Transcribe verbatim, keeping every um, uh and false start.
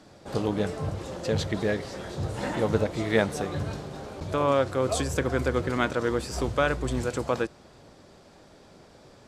To lubię. Ciężki bieg i oby takich więcej. To około trzydziestego piątego kilometra biegło się super, później zaczął padać